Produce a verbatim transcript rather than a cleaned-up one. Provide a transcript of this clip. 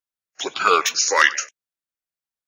Prepare to fight.